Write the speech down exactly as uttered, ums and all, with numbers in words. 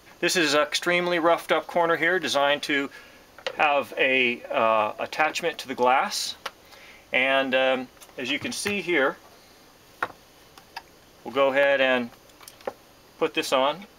This is an extremely roughed up corner here, designed to have a uh, attachment to the glass. And um, as you can see here, we'll go ahead and put this on.